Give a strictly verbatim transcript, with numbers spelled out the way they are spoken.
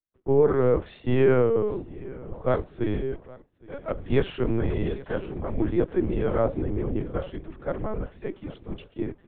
пор все ухарцы обвешанные, скажем, амулетами разными, у них зашиты в карманах всякие штучки.